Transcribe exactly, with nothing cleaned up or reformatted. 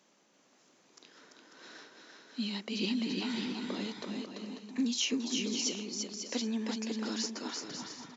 Я беременна, поэтому ничего нельзя принимать лекарства.